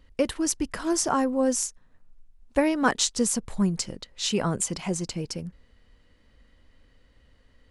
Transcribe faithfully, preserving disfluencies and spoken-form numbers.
"It was because I was very much disappointed," she answered, hesitating.